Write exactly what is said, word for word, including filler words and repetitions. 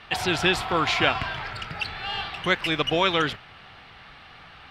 This is his first shot. Quickly, the Boilers